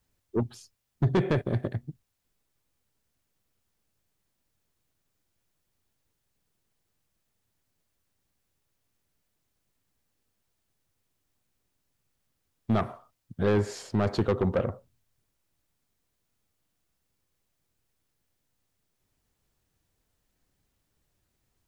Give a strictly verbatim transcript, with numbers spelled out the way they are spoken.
Ups. No, es más chico que un perro.